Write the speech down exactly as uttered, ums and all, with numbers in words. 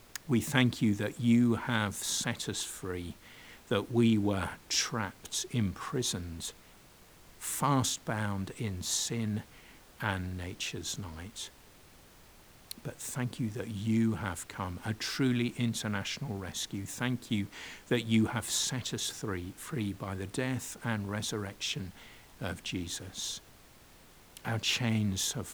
We thank you that you have set us free, that we were trapped, imprisoned, fast bound in sin and nature's night. But thank you that you have come, a truly international rescue. Thank you that you have set us free, free by the death and resurrection of Jesus. Our chains have